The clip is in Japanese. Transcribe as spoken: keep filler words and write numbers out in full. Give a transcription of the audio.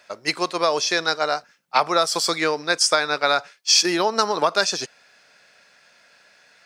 御言葉を教えながら、油注ぎを、ね、伝えながら、いろんなもの、私たち